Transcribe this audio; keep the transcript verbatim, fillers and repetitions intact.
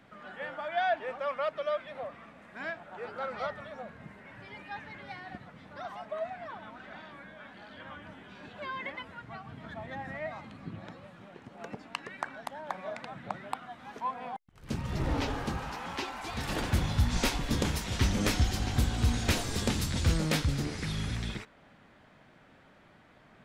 Bien, va bien. ¿Quién está un rato, Leo, hijo? ¿Eh? ¿Quién está un rato, hijo? Tienen que hacerle ahora. No, cinco uno. Y ahora te encuentro uno.